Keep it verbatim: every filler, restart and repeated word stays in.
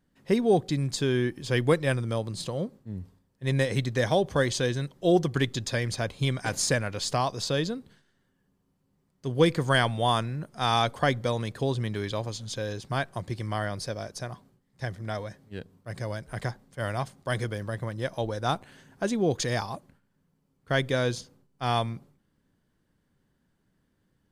He walked into, so he went down to the Melbourne Storm, mm. and in there he did their whole preseason. All the predicted teams had him at centre to start the season. The week of round one, uh, Craig Bellamy calls him into his office and says, "Mate, I'm picking Marion Seve at centre." Came from nowhere. Yeah. Branko went, "Okay, fair enough." Branko being Branko went, "Yeah, I'll wear that." As he walks out, Craig goes, um,